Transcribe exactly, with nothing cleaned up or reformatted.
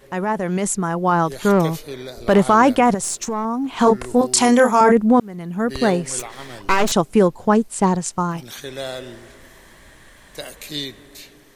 I rather miss my wild girl, but if I get a strong, helpful, tender-hearted woman in her place, I shall feel quite satisfied.